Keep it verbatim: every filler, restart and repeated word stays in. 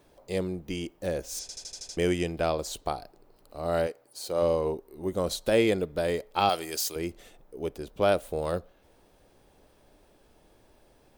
M D S, Million Dollar Spot. All right, so we're going to stay in the Bay, obviously, with this platform.